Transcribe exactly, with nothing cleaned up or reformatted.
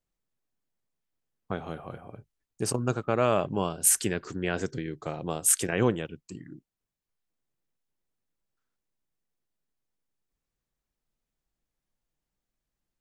はいはいはいはい。で、その中から、まあ、好きな組み合わせというか、まあ、好きなようにやるっていう。